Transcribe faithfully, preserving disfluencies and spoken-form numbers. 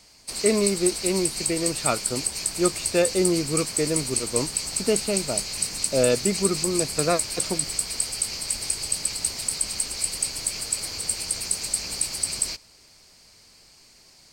En iyi en iyisi benim şarkım. Yok işte en iyi grup benim grubum. Bir de şey var. Ee, bir grubun mesela çok